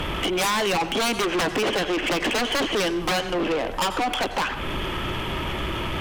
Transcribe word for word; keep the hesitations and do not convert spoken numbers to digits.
signal et ont bien développé ce réflexe-là. Ça, c'est une bonne nouvelle. En contrepartie,